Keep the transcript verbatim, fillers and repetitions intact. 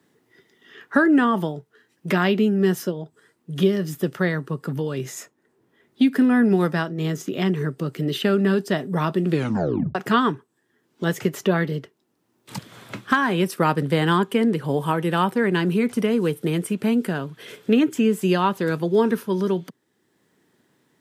Her novel, Guiding Missile, gives the prayer book a voice. You can learn more about Nancy and her book in the show notes at robin van dot com. Let's get started. Hi, it's Robin Van Auken, the Wholehearted Author, and I'm here today with Nancy Pankow. Nancy is the author of a wonderful little book